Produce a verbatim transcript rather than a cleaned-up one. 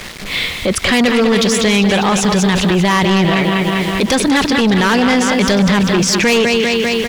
It's kind of a religious thing, but also doesn't have to be that either. It doesn't have to be monogamous, it doesn't have to be straight.